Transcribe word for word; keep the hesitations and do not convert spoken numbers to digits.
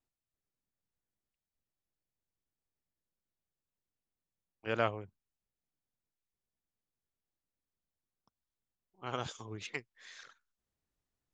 يا لهوي. يا لهوي.